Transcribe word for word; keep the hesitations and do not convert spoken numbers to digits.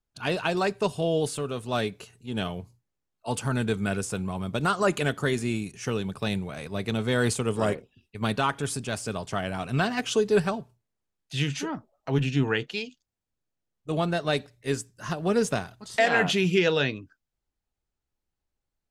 I, I like the whole sort of like, you know, alternative medicine moment, but not like in a crazy Shirley MacLaine way, like in a very sort of right. like, if my doctor suggested, I'll try it out. And that actually did help. Did you try? Would you do Reiki? The one that like is, what is that? What's energy that? Healing.